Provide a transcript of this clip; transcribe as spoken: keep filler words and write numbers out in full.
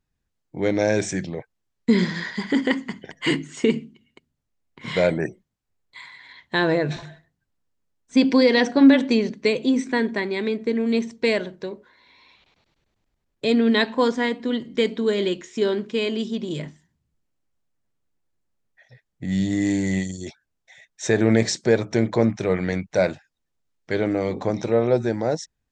Buena decirlo. Sí. Dale. A ver, si pudieras convertirte instantáneamente en un experto en una cosa de tu, de tu elección, ¿qué elegirías? Y ser un experto en control mental, pero no control a los demás,